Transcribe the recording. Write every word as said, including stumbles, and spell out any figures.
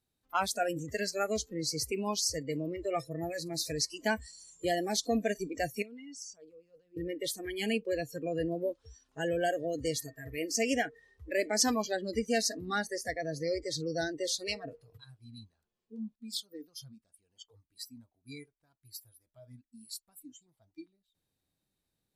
hasta veintitrés grados, pero insistimos, de momento la jornada es más fresquita y además con precipitaciones. Ha llovido débilmente esta mañana y puede hacerlo de nuevo a lo largo de esta tarde. Enseguida repasamos las noticias más destacadas de hoy. Te saluda antes Sonia Maroto. Adivina, un piso de dos habitaciones con piscina cubierta, pistas de pádel y espacios infantiles